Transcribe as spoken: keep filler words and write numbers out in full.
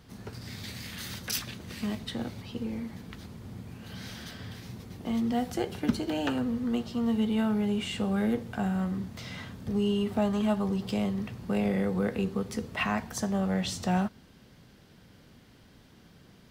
catch up here. And that's it for today. I'm making the video really short. Um, we finally have a weekend where we're able to pack some of our stuff.